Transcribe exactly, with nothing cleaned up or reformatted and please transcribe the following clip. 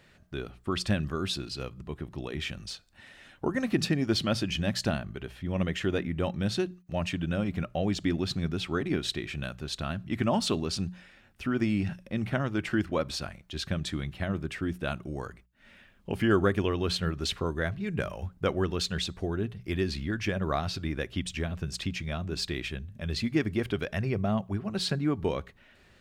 the first ten verses of the book of Galatians. We're going to continue this message next time, but if you want to make sure that you don't miss it, I want you to know you can always be listening to this radio station at this time. You can also listen through the Encounter the Truth website. Just come to encounter the truth dot org. Well, if you're a regular listener to this program, you know that we're listener-supported. It is your generosity that keeps Jonathan's teaching on this station. And as you give a gift of any amount, we want to send you a book